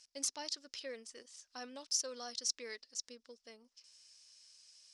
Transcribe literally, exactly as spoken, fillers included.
In spite of appearances, I am not so light a spirit as people think.